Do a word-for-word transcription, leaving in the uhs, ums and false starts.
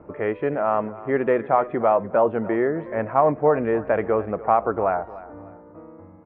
Location. Um, here today to talk to you about Belgian beers and how important it is that it goes in the proper glass.